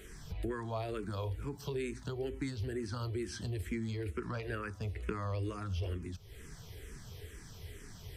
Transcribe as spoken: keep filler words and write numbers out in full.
were a while ago. Hopefully there won't be as many zombies in a few years, but right now I think there are a lot of zombies.